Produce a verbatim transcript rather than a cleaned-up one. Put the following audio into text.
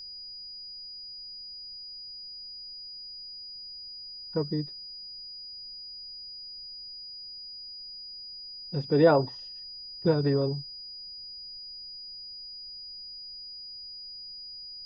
capito? E speriamo che arrivano.